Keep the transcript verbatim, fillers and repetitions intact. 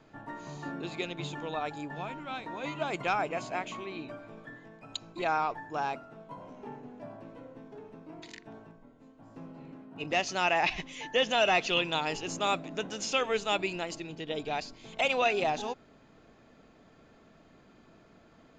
This is gonna be super laggy. Why did I? Why did I die? That's actually, yeah, lag. And that's not a, that's not actually nice. It's not. The, the server is not being nice to me today, guys. Anyway, yeah. So.